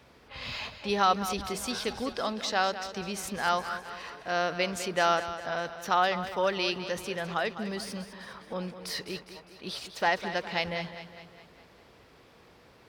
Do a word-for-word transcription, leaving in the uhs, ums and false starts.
Die haben sich das sicher gut angeschaut, die wissen auch, äh, wenn sie da äh, Zahlen vorlegen, dass die dann halten müssen und ich, ich zweifle da keine